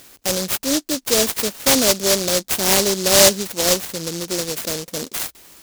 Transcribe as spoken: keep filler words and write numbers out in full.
An instinctive gesture from Edwin made Charlie lower his voice in the middle of a sentence.